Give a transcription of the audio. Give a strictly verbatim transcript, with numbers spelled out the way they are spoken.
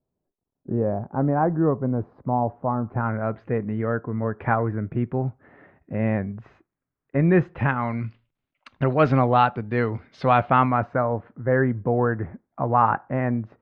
Yeah, I mean, I grew up in a small farm town in upstate New York with more cows than people, and in this town, there wasn't a lot to do. So I found myself very bored a lot. And